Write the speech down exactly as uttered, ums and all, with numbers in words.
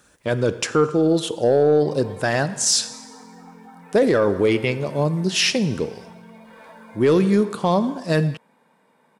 and the turtles all advance. They are waiting on the shingle. Will you come and